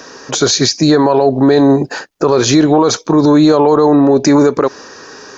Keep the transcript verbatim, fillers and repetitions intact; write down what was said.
Assistíem a l'augment de les gírgoles produïa alhora un motiu de preocupació.